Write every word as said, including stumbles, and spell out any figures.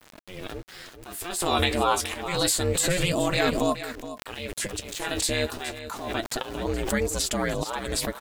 But first of all, I need to ask, have you listened to the audiobook? Are you chatted to? Comment. It brings the story alive in this recording.